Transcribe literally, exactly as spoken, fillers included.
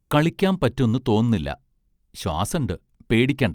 കളിക്കാൻ പറ്റുന്ന് തോന്നുന്നില്ല ശ്വാസണ്ട് പേടിക്കണ്ട